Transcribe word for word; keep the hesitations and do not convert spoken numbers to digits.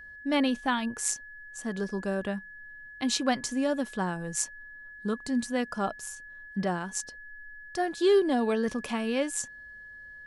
"Many thanks," said little Gerda, and she went to the other flowers, looked into their cups, and asked, "Don't you know where little Kay is?"